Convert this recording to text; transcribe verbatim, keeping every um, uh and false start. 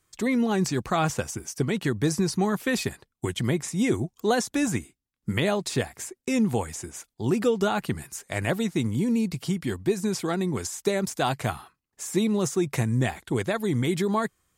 streamlines your processes to make your business more efficient, which makes you less busy. Mail checks, invoices, legal documents, and everything you need to keep your business running with Stamps dot com. Seamlessly connect with every major market.